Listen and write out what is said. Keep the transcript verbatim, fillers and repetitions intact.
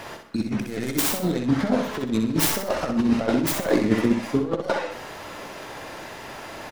derecha, lenta, feminista, ambientalista y de cultura